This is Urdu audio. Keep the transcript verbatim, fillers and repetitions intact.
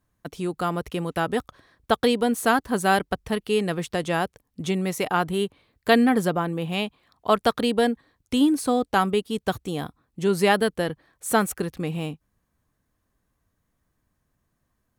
اتھیوکامت کے مطابق تقریباً سات ہزار پتھر کے نوشتہ جات جن میں سے آدھے کنڑ زبان میں ہیں اور تقریباً تین سو تانبے کی تختیاں جو زیادہ تر سنسکرت میں ہیں ۔